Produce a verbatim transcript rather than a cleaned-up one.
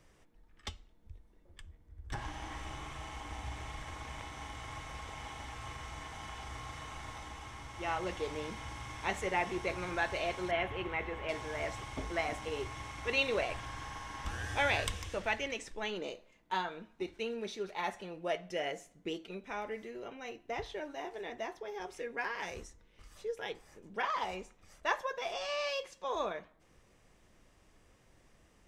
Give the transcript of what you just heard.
Y'all look at me. I said I'd be back and I'm about to add the last egg and I just added the last last egg. But anyway, all right, so if I didn't explain it, um, the thing when she was asking what does baking powder do, I'm like, that's your leavener. That's what helps it rise. She's like, rise? That's what the egg's for.